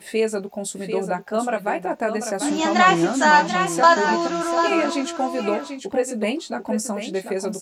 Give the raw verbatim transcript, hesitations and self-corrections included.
Defesa do Consumidor da Câmara vai tratar desse assunto amanhã, na audiência pública. E aí a gente convidou o presidente da Comissão de Defesa do